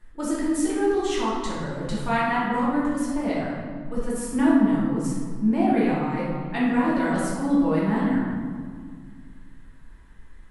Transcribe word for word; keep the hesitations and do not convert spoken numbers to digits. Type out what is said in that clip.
was a considerable shock to her to find that Robert was fair, with a snub nose, merry eye, and rather a schoolboy manner.